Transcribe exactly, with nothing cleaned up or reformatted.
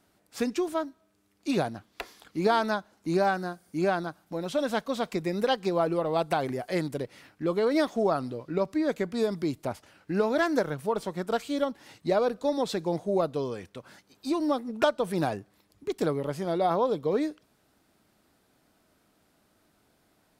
se enchufan y gana. Y gana, y gana, y gana. Bueno, son esas cosas que tendrá que evaluar Bataglia entre lo que venían jugando, los pibes que piden pistas, los grandes refuerzos que trajeron y a ver cómo se conjuga todo esto. Y un dato final. ¿Viste lo que recién hablabas vos del COVID?